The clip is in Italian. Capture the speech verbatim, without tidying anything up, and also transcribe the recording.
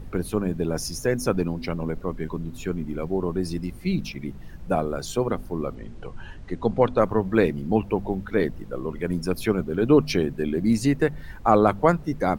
Persone dell'assistenza denunciano le proprie condizioni di lavoro rese difficili dal sovraffollamento, che comporta problemi molto concreti, dall'organizzazione delle docce e delle visite alla quantità